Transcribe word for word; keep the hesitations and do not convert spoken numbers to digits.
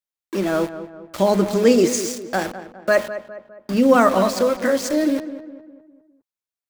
you know, call the police. Uh, but you are also a person